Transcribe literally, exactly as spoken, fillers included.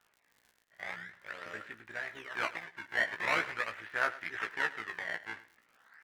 Een beetje bedreiging? Ja, het is een bedreigende associatie. Ik heb ook te maken.